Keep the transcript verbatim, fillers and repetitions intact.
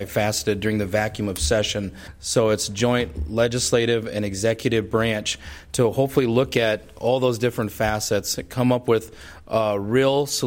I fasted during the vacuum of session, so it's joint legislative and executive branch to hopefully look at all those different facets, come up with uh, real solutions.